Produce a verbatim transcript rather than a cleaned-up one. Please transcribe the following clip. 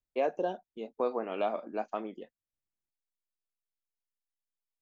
psiquiatra y después, bueno, la, la familia.